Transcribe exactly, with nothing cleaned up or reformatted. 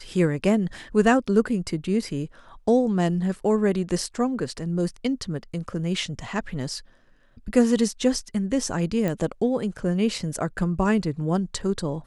Here again, without looking to duty, all men have already the strongest and most intimate inclination to happiness, because it is just in this idea that all inclinations are combined in one total.